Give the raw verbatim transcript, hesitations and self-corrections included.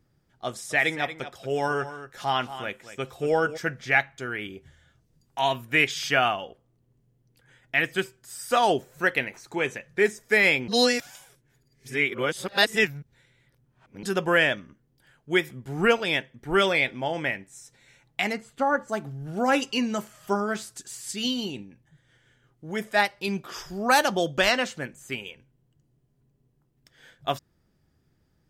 of setting, of setting up the up core, core conflicts, conflict, the core the trajectory of this show. And it's just so freaking exquisite. This thing to the brim with brilliant, brilliant moments. And it starts like right in the first scene with that incredible banishment scene of